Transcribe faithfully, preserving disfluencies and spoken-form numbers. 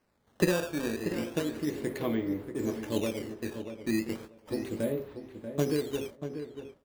Thank you for coming in this cold weather talk today. I'm David.